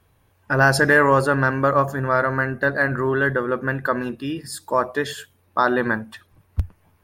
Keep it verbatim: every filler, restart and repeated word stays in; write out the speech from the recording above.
Alasdair was a member of the Environment and Rural Development Committee, Scottish Parliament.